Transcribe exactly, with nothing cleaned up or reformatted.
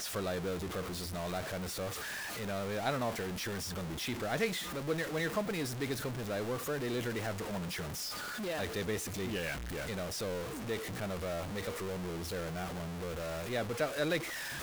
for liability purposes and all that kind of stuff. You know, I don't know if their insurance is going to be cheaper. I think when your when your company is as big as companies that I work for, they literally have their own insurance. Yeah. Like they basically, yeah, yeah. You know, so they can kind of uh, make up their own rules there in that one. But uh, yeah, but that, uh, like